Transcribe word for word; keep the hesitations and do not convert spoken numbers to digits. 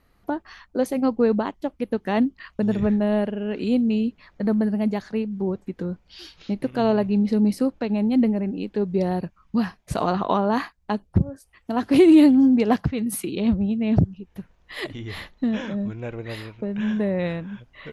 apa lo senggol gue bacok gitu kan, Iya. bener-bener ini bener-bener ngajak ribut gitu. Itu kalau Mm-mm. lagi misu-misu pengennya dengerin itu biar wah seolah-olah aku ngelakuin yang dilakuin si Eminem gitu. Iya, Heeh, benar benar benar. bener